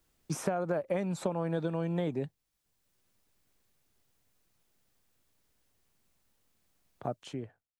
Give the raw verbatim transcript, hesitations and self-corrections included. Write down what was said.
Bilgisayarda en son oynadığın oyun neydi? P U B G.